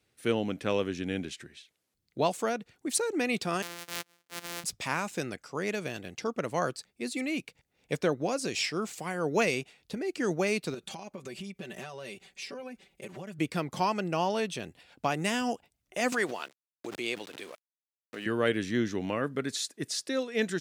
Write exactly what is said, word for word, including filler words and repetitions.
film and television industries. Well, Fred, we've said many times its path in the creative and interpretive arts is unique. If there was a surefire way to make your way to the top of the heap in L A, surely it would have become common knowledge, and by now everyone would be able to do it. Well, you're right as usual, Marv, but it's it's still interesting